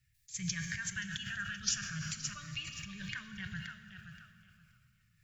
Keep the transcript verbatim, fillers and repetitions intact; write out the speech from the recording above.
Sejak kapan kita pusaka tukang bit kau dapat